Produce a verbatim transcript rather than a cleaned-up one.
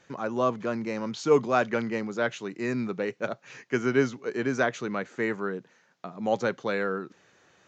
I love Gun Game. I'm so glad Gun Game was actually in the beta because it is it is actually my favorite uh, multiplayer